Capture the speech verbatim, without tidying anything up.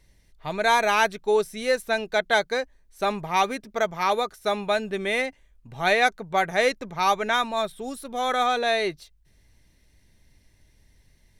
हमरा राजकोषीय सङ्कटक सम्भावित प्रभावक सम्बन्धमे भयक बढ़ैत भावना महसूस भऽ रहल अछि।